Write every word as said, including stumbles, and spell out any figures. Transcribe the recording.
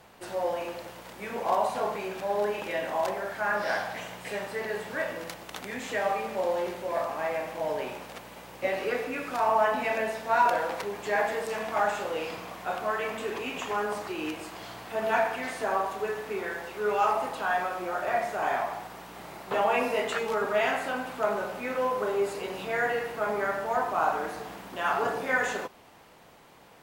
holy, you also be holy in all your conduct, since it is written, you shall be holy, for I am holy. And if you call on him as Father, who judges impartially, according to each one's deeds, conduct yourselves with fear throughout the time of your exile, knowing that you were ransomed from the futile ways inherited from your forefathers, not with perishable